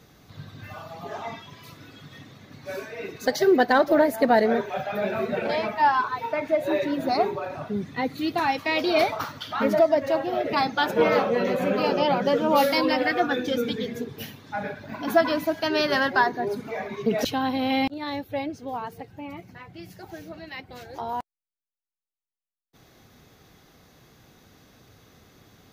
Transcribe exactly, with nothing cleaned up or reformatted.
सक्षम बताओ थोड़ा इसके बारे में। एक आईपैड जैसी चीज़ है, एक्चुअली तो आईपैड ही है। इसको बच्चों के टाइम पास में, जैसे कि अगर ऑर्डर में बहुत टाइम लग रहा है तो बच्चे इसमें खेल सकते हैं। ऐसा खेल सकते हैं, मैं लेवल पार कर चुका हूँ। अच्छा है, यहाँ आए फ्रेंड्स वो आ सकते हैं। मैकीज का फुल फॉर्म है मैकडॉनल्ड्स।